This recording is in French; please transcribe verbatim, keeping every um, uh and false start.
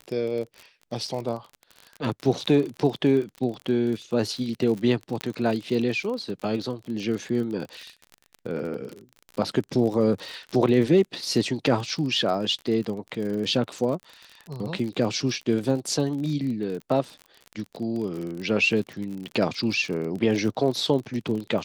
euh, un standard. Euh, Pour te, pour te, pour te faciliter ou bien pour te clarifier les choses, par exemple, je fume euh, parce que pour, euh, pour les vapes, c'est une cartouche à acheter donc, euh, chaque fois. Donc, Mhm. une cartouche de vingt-cinq mille euh, paf. Du coup, euh, j'achète une cartouche, euh, ou bien je consomme plutôt une cartouche